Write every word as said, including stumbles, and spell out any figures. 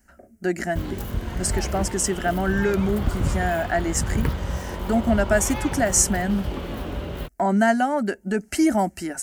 de Granby, parce que je pense que c'est vraiment le mot qui vient à l'esprit. Donc, on a passé toute la semaine en allant de, de pire en pire.